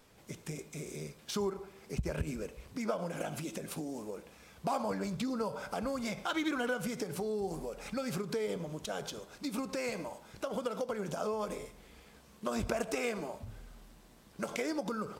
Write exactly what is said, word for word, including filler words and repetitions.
este, eh, Sur este, a River. Vivamos una gran fiesta del fútbol. Vamos el veintiuno a Núñez a vivir una gran fiesta del fútbol. Lo disfrutemos, muchachos. Disfrutemos. Estamos jugando la Copa Libertadores. Nos despertemos. Nos quedemos con,